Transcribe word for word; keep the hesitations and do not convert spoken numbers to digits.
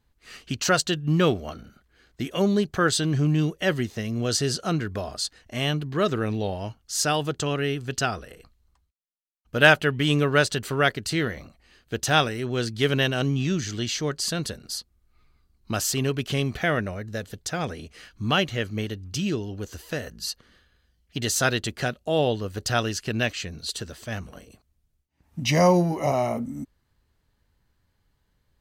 He trusted no one. The only person who knew everything was his underboss and brother-in-law, Salvatore Vitali. But after being arrested for racketeering, Vitali was given an unusually short sentence. Massino became paranoid that Vitali might have made a deal with the feds. He decided to cut all of Vitali's connections to the family. Joe uh,